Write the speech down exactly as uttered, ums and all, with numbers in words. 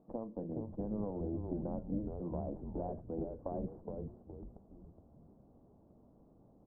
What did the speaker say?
Companies generally do not utilize flat rate pricing.